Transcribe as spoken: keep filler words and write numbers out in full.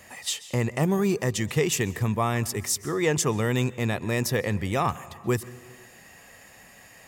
And Emory Education combines experiential learning in Atlanta and beyond with